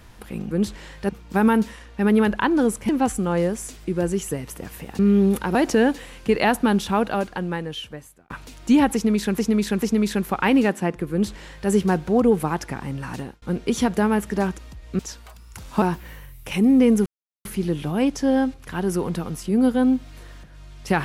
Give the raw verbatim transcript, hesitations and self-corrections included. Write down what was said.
bringen wünscht, dass, weil man, wenn man jemand anderes kennt, was Neues über sich selbst erfährt. Aber heute geht erstmal ein Shoutout an meine Schwester. Die hat sich nämlich schon, sich nämlich schon, sich nämlich schon vor einiger Zeit gewünscht, dass ich mal Bodo Wartke einlade. Und ich habe damals gedacht, oh, kennen den so viele Leute, gerade so unter uns Jüngeren? Tja,